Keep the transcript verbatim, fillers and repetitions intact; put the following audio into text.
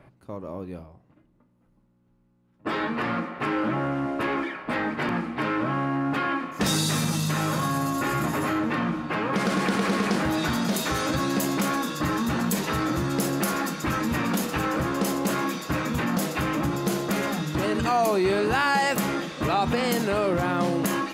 靠的奥调。All your life flopping around,